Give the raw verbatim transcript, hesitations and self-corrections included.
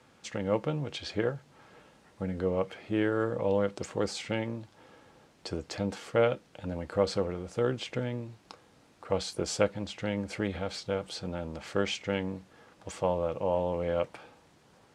string open, which is here. We're going to go up here all the way up the fourth string to the tenth fret, and then we cross over to the third string, cross the second string, three half steps, and then the first string. We'll follow that all the way up